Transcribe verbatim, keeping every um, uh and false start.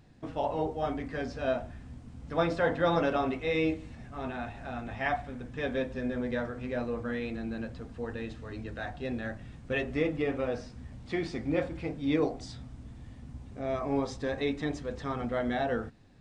oh one because uh, Dwayne started drilling it on the eighth, on a on the half of the pivot, and then we got he got a little rain, and then it took four days before he can get back in there. But it did give us two significant yields, uh, almost uh, eight tenths of a ton on dry matter.